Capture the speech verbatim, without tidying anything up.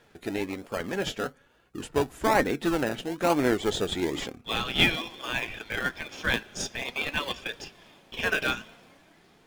the Canadian Prime Minister, who spoke Friday to the National Governors Association. While you, my American friends, may be an elephant, Canada